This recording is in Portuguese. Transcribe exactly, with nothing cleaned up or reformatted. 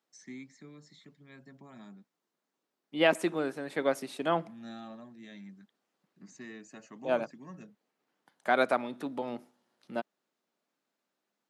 Six eu assisti a primeira temporada. E a segunda, você não chegou a assistir, não? Não, não vi ainda. Você, você achou bom a segunda? Cara, tá muito bom.